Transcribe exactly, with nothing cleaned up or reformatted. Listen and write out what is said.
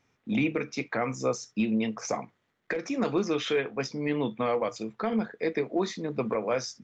Liberty Kansas Evening Sun. Картина, вызвавшая восьмиминутную овацию в Каннах, этой осенью добралась